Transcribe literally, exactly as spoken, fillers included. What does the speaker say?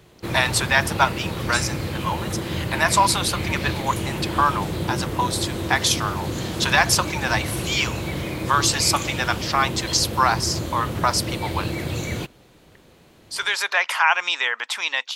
And so that's about being present in the moment. And that's also something a bit more internal as opposed to external. So that's something that I feel versus something that I'm trying to express or impress people with. So there's a dichotomy there between